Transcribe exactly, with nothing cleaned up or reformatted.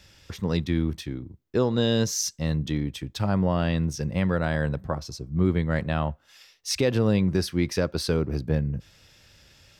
Personally, due to illness and due to timelines, and Amber and I are in the process of moving right now. Scheduling this week's episode has been